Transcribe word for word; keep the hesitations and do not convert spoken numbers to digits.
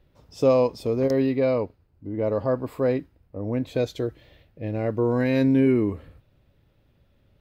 So, so there you go. We've got our Harbor Freight, our Winchester, and our brand new